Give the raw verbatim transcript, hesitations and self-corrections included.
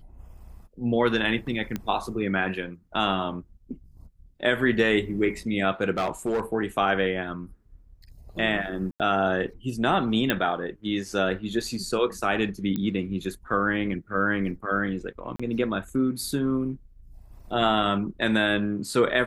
more than anything I can possibly imagine. Um, every day he wakes me up at about four forty-five a.m. and uh, he's not mean about it. He's uh, he's just he's so excited to be eating. He's just purring and purring and purring. He's like, "Oh, I'm gonna get my food soon." Um, and then so every